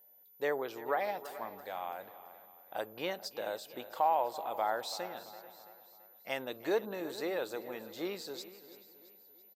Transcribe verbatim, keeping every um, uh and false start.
There was wrath from God against us because of our sin. And the good news is that when Jesus